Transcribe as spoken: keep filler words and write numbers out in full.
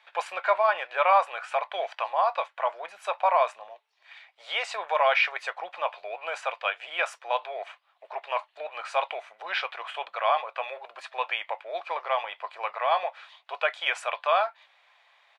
Поснакование для разных сортов томатов проводится по-разному. Если вы выращиваете крупноплодные сорта, вес плодов у крупноплодных сортов выше трёхсот грамм, это могут быть плоды и по полкилограмма, и по килограмму, то такие сорта